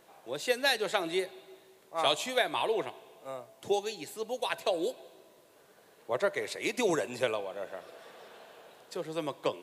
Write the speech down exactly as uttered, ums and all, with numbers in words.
我现在就上街，啊、小区外马路上，嗯，脱个一丝不挂跳舞。我这给谁丢人去了？我这是，就是这么梗